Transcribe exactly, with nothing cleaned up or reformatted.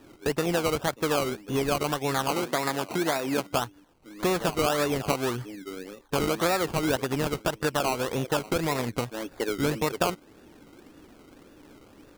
Detenido que dejaste de hoy. Y ella toma con una maleta, una mochila y ya está. Todo se ha quedado ahí en Kabul. Por el otro lado sabía que tenía que estar preparado en cualquier momento. Lo importante...